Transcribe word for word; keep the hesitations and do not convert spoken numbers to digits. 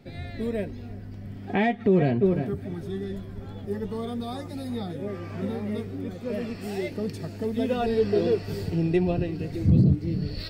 to run at to run एक दो run आए कि नहीं आए हिंदी में बोला समझी